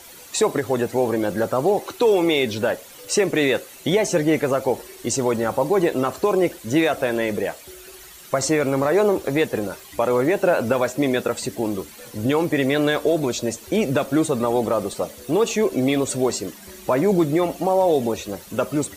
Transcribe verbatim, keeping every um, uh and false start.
Все приходит вовремя для того, кто умеет ждать. Всем привет, я Сергей Казаков, и сегодня о погоде на вторник, девятое ноября. По северным районам ветрено, порывы ветра до восьми метров в секунду. Днем переменная облачность и до плюс одного градуса, ночью минус восемь. По югу днем малооблачно, до плюс